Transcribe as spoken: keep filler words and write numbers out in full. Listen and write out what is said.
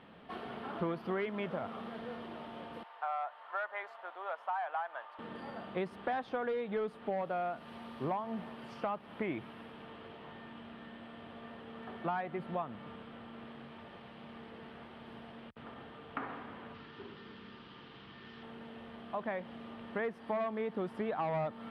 to three meter. Uh, vertex to do the side alignment. Especially used for the long shot peak, like this one. Okay, please follow me to see our